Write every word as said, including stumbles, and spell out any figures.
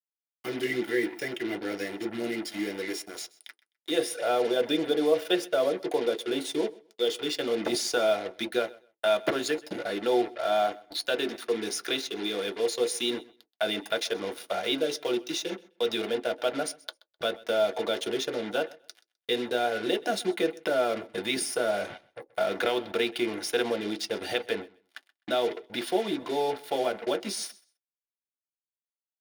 I'm doing great. Thank you, my brother, and good morning to you and the listeners. Yes, uh, we are doing very well. First, I want to congratulate you. Congratulations on this uh, bigger uh, project. I know uh, you started it from the scratch, and we have also seen an interaction of uh, either as politicians or developmental partners. But uh, congratulations on that. And uh, let us look at uh, this uh, uh, groundbreaking ceremony which have happened. Now, before we go forward, what is